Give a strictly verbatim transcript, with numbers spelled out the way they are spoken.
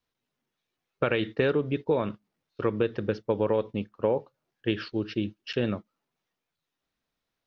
Перейти Рубікон – зробити безповоротний крок, рішучий вчинок